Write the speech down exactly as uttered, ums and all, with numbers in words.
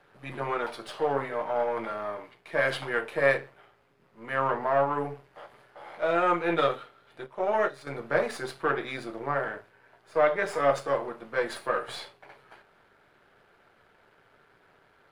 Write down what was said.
be doing a tutorial on um, Cashmere Cat Miromaru. Um, and the, the chords and the bass is pretty easy to learn. So I guess I'll start with the bass first.